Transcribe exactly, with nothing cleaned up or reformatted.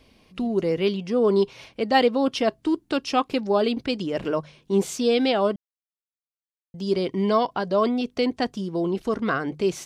culture, religioni e dare voce a tutto ciò che vuole impedirlo. Insieme oggi dire no ad ogni tentativo uniformante